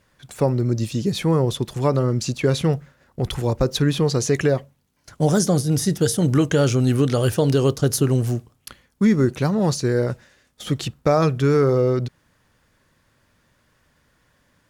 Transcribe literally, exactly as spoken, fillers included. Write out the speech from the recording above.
toute forme de modification et on se retrouvera dans la même situation. On ne trouvera pas de solution, ça c'est clair. On reste dans une situation de blocage au niveau de la réforme des retraites selon vous? Oui, bah, clairement. C'est euh, ceux qui parlent de... Euh, de...